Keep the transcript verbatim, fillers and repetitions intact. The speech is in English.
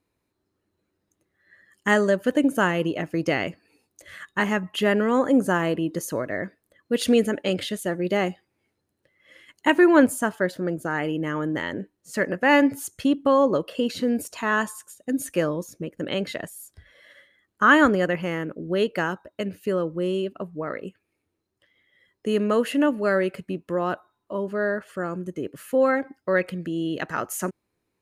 I live with anxiety every day. I have general anxiety disorder, which means I'm anxious every day. Everyone suffers from anxiety now and then. Certain events, people, locations, tasks, and skills make them anxious. I, on the other hand, wake up and feel a wave of worry. The emotion of worry could be brought over from the day before, or it can be about something.